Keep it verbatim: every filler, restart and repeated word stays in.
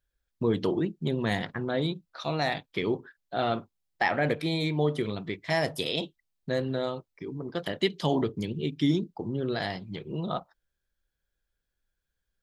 mười tuổi nhưng mà anh ấy khó là kiểu ờ, tạo ra được cái môi trường làm việc khá là trẻ, nên ờ, kiểu mình có thể tiếp thu được những ý kiến cũng như là những ờ,